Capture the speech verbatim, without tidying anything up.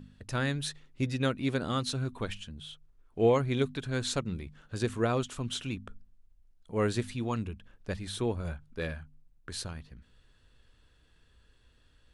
At times he did not even answer her questions, or he looked at her suddenly as if roused from sleep, or as if he wondered that he saw her there beside him.